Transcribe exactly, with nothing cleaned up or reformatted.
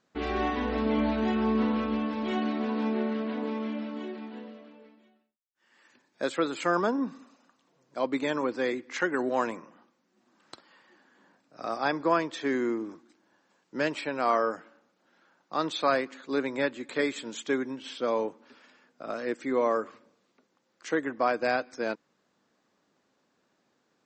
As for the sermon, I'll begin with a trigger warning. Uh, I'm going to mention our on-site living education students, so uh, if you are triggered by that, then